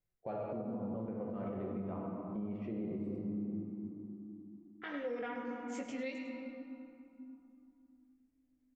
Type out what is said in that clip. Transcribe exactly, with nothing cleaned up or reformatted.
Qualcuno, non per forza una celebrità, chi sceglieresti? Allora, se ti dovessi